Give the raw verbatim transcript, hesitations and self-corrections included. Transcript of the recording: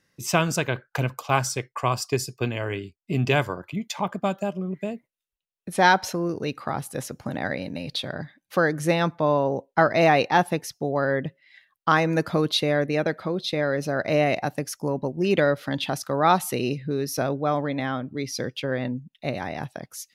It sounds like a kind of classic cross-disciplinary endeavor. Can you talk about that a little bit? It's absolutely cross-disciplinary in nature. For example, our A I Ethics Board, I'm the co-chair. The other co-chair is our A I Ethics Global Leader, Francesca Rossi, who's a well-renowned researcher in A I ethics.